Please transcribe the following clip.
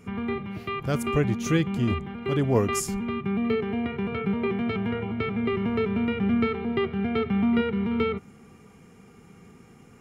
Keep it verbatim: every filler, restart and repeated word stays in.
That's pretty tricky, but it works.